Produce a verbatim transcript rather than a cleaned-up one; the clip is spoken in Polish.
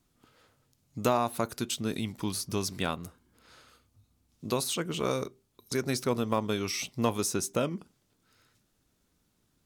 da faktyczny impuls do zmian. Dostrzegł, że z jednej strony mamy już nowy system,